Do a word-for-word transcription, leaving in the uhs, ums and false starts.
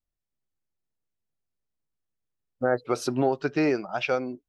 ماشي بس بنقطتين عشان